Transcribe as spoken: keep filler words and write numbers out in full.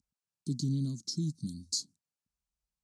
Beginning of treatment.